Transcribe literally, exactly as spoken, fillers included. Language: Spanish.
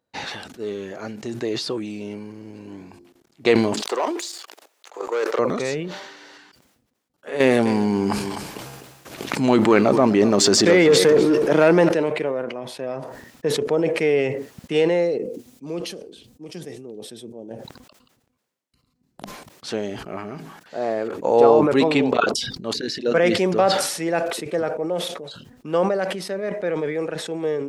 De- antes de eso vi mm, Game of Thrones, Juego de Ok. Tronos. Em, muy buena también, no sé si lo has Sí, yo sé, visto. realmente no quiero verla, o sea, se supone que tiene muchos, muchos desnudos, se supone. Sí, ajá. Eh, yo O me Breaking pongo... Bad, no sé si lo has Breaking visto. Bad sí, la, sí que la conozco. No me la quise ver, pero me vi un resumen